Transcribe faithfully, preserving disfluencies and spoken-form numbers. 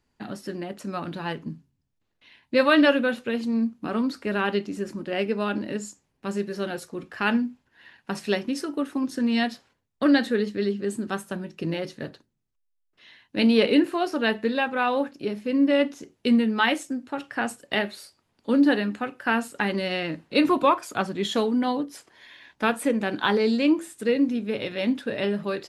aus dem Nähzimmer unterhalten. Wir wollen darüber sprechen, warum es gerade dieses Modell geworden ist, was sie besonders gut kann, was vielleicht nicht so gut funktioniert und natürlich will ich wissen, was damit genäht wird. Wenn ihr Infos oder Bilder braucht, ihr findet in den meisten Podcast-Apps unter dem Podcast eine Infobox, also die Show Notes. Dort sind dann alle Links drin, die wir eventuell heute